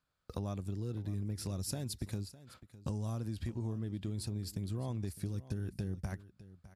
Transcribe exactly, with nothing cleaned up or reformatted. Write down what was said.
a lot of validity, and it makes a lot of sense, because a lot of these people who are maybe doing some of these things wrong, they feel like they're they're back